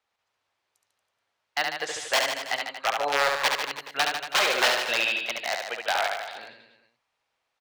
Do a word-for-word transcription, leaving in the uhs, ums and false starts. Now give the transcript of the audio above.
And the sand and rubble had been flung violently in every direction.